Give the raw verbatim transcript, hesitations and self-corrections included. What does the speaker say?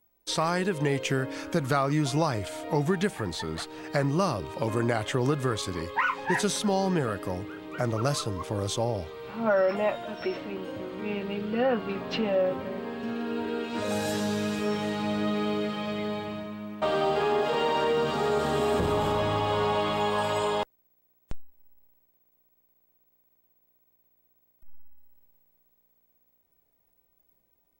Side of nature that values life over differences and love over natural adversity. It's a small miracle and a lesson for us all. Her and that puppy seems to really love each other.